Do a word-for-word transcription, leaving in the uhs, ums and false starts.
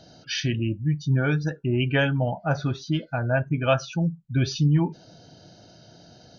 chez les butineuses est également associée à l'intégration de signaux